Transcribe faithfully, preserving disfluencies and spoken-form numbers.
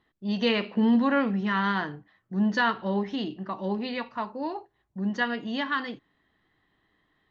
이게 공부를 위한 문장 어휘, 그러니까 어휘력하고 문장을 이해하는